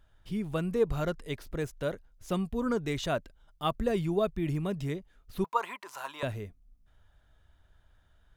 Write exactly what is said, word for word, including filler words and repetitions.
ही Vande Bharat Express तर संपूर्ण देशात आपल्या युवा पिढीमध्ये सुपरहिट झाली आहे.